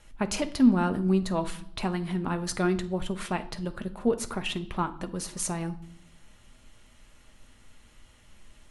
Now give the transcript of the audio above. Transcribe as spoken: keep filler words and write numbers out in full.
I tipped him well and went off, telling him I was going to Wattle Flat to look at a quartz crushing plant that was for sale.